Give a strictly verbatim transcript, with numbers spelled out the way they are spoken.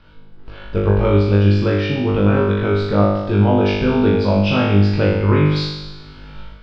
The proposed legislation would allow the Coast Guard to demolish buildings on Chinese-claimed reefs.